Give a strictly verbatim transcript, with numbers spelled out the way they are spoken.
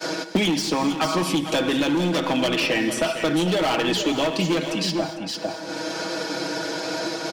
Wilson approfitta della lunga convalescenza per migliorare le sue doti di artista.